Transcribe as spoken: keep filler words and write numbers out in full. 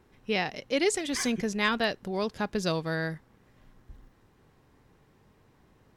Yeah, it is interesting because now that the World Cup is over,